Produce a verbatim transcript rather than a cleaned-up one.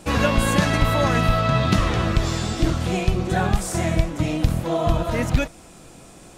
Sending forth. New kingdom sending forth. It's good.